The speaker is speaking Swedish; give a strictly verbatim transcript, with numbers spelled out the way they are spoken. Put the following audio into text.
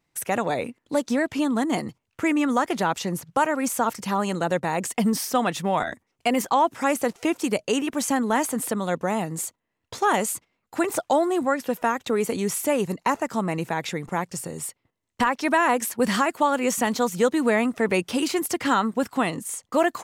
Getaway, like European linen, premium luggage options, buttery soft Italian leather bags, and so much more. And is all priced at fifty to eighty percent less than similar brands. Plus, Quince only works with factories that use safe and ethical manufacturing practices. Pack your bags with high-quality essentials you'll be wearing for vacations to come with Quince. Go to